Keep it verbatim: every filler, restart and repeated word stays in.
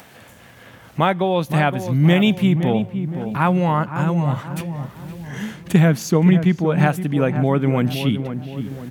My goal is to have as many people. I want, I want to have so many people, it has to be like more than one sheet.